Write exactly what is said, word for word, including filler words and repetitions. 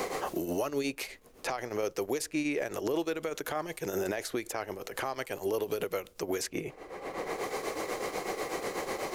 one week talking about the whiskey and a little bit about the comic, and then the next week talking about the comic and a little bit about the whiskey.